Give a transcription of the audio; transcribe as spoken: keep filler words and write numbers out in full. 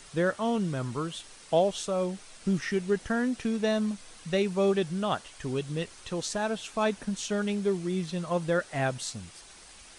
their own members, also, who should return to them, they voted not to admit till satisfied concerning the reason of their absence.